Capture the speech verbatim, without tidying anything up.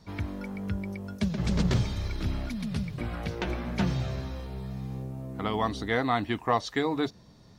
Hello once again, I'm Hugh Crossgill. This